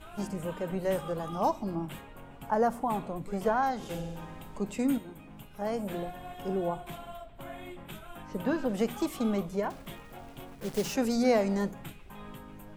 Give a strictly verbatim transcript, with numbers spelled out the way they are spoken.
Du vocabulaire de la norme, à la fois en tant qu'usage, coutumes, règles et lois. Ces deux objectifs immédiats étaient chevillés à une,